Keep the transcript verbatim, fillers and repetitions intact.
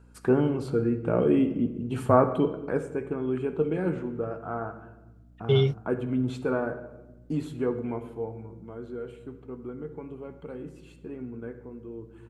descanso ali e tal, e, e, de fato essa tecnologia também ajuda a, E a administrar isso de alguma forma, mas eu acho que o problema é quando vai para esse extremo, né? Quando